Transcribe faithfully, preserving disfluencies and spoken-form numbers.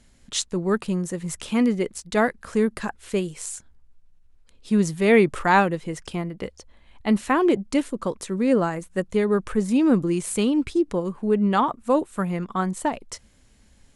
the workings of his candidate's dark, clear-cut face. He was very proud of his candidate, and found it difficult to realize that there were presumably sane people who would not vote for him on sight.